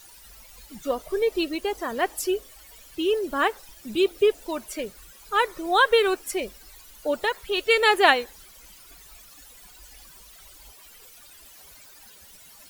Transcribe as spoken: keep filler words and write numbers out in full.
যখনই টিভিটা চালাচ্ছি তিনবার বিপ বিপ করছে আর ধোঁয়া বেরোচ্ছে, ওটা ফেটে না যায়।